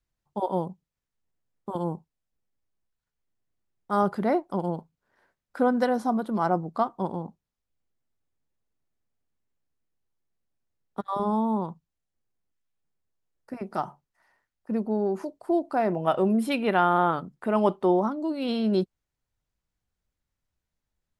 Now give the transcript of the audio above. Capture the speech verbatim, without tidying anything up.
어어, 어어. 아, 그래? 어어. 그런 데서 한번 좀 알아볼까? 어어. 어, 그니까. 그리고 후쿠오카의 뭔가 음식이랑 그런 것도 한국인이